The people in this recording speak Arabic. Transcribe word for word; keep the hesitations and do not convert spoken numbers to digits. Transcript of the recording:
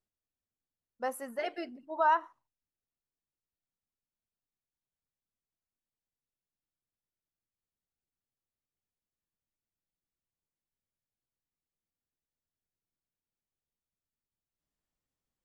بس ازاي بتجيبوه بقى؟